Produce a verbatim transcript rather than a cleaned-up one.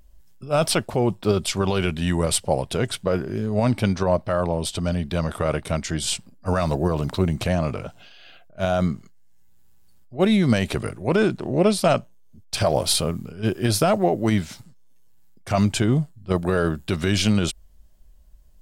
That's a quote that's related to U S politics, but one can draw parallels to many democratic countries around the world, including Canada. Um, what do you make of it? What is, what does that tell us? Uh, is that what we've come to, that where division is